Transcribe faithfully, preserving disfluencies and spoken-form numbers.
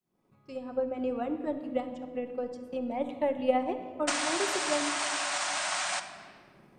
तो यहाँ पर मैंने एक सौ बीस ग्राम चॉकलेट को अच्छे से मेल्ट कर लिया है और थोड़ी सी